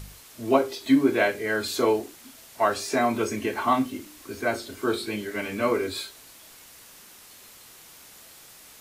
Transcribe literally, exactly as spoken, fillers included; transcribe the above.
what to do with that air so our sound doesn't get honky, because that's the first thing you're going to notice.